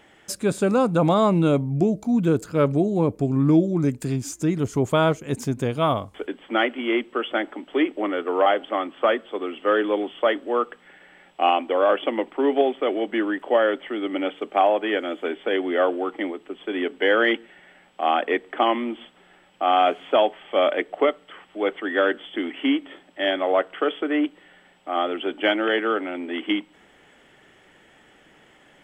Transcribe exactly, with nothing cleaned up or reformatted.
Est-ce que cela demande beaucoup de travaux pour l'eau, l'électricité, le chauffage, et cetera? It's ninety-eight percent complete when it arrives on site, so there's very little site work. Um, there are some approvals that will be required through the municipality, and as I say, we are working with the City of Barrie. Uh, it comes uh, self-equipped uh, with regards to heat and electricity. Uh, there's a generator and then the heat.